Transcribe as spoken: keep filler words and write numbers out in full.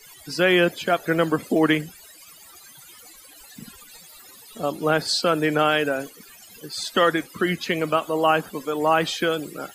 Isaiah chapter number forty. Um, last Sunday night, I started preaching about the life of Elisha, and